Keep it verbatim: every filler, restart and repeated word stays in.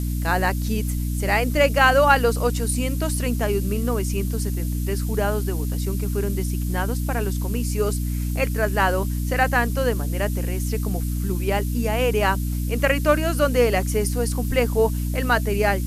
Cada kit será entregado a los ochocientos treinta y un mil novecientos setenta y tres jurados de votación que fueron designados para los comicios. El traslado será tanto de manera terrestre como fluvial y aérea. En territorios donde el acceso es complejo, el material